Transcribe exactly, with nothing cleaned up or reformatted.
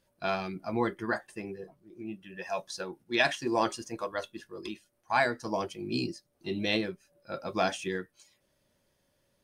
um, a more direct thing that we need to do to help. So we actually launched this thing called Recipes for Relief prior to launching Mies in May of, uh, of last year.